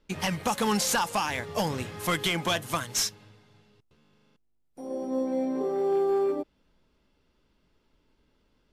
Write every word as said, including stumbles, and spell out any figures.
and Pokémon Sapphire, only for Game Boy Advance.